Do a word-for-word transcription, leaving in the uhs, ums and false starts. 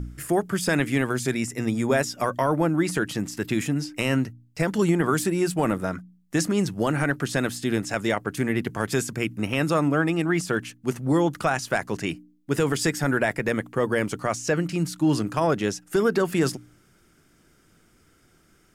four percent of universities in the U S are R one research institutions, and Temple University is one of them. This means one hundred percent of students have the opportunity to participate in hands-on learning and research with world-class faculty. With over six hundred academic programs across seventeen schools and colleges, Philadelphia's